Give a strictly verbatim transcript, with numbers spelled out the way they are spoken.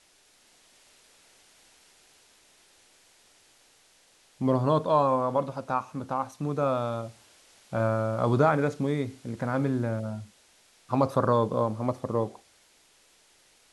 مراهنات اه برضه، حتى أح- بتاع اسمه ده، آه ابو دعني ده اسمه ايه اللي كان عامل آه، محمد فراج، اه محمد فراج.